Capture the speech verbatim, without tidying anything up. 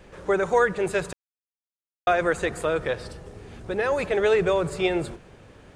where the horde consists of five or six locusts. But now we can really build scenes